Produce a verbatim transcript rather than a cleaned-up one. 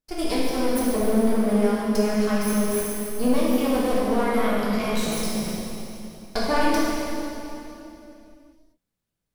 To the influence of the moon and Leo, dear Pisces, you may feel a bit worn out and anxious today. According to